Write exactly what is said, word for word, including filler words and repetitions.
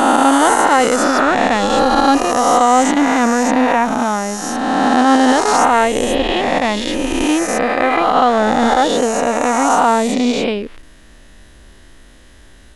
side is a scratch, claws and hammers and jackknives. On another side is the bench, every color and brushes of every size and shape.